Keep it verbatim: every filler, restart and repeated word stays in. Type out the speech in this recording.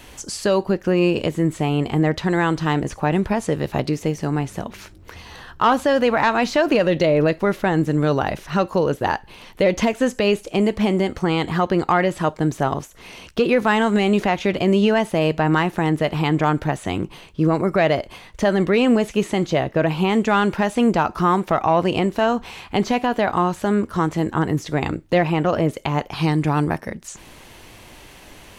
so quickly. It's insane. And their turnaround time is quite impressive, if I do say so myself. Also, they were at my show the other day, like we're friends in real life. How cool is that? They're a Texas-based independent plant helping artists help themselves. Get your vinyl manufactured in the U S A by my friends at Hand Drawn Pressing. You won't regret it. Tell them Brie and Whiskey sent you. Go to hand drawn pressing dot com for all the info and check out their awesome content on Instagram. Their handle is at Hand Drawn Records.